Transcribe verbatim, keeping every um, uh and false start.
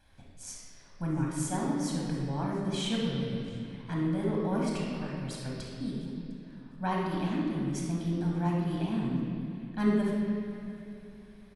When Marcella served water with sugar in and little oyster crackers for tea, Raggedy Andy was thinking of Raggedy Ann and the